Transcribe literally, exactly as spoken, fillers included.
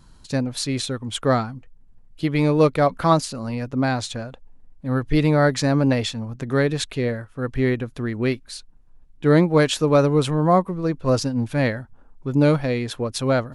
instead of sea circumscribed, keeping a lookout constantly at the masthead, and repeating our examination with the greatest care for a period of three weeks, during which the weather was remarkably pleasant and fair, with no haze whatsoever.